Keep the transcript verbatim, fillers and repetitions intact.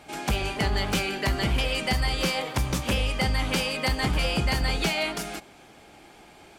Heydana heydana heydana ye, heydana heydana heydana ye.